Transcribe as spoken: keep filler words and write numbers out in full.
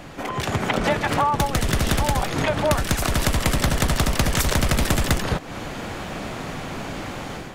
Objective Bravo is destroyed. Good work.